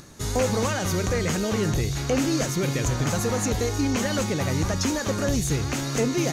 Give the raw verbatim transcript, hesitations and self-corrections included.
O probar la suerte del lejano oriente. Envía suerte al setenta cero siete y mira lo que la galleta china te predice. Envía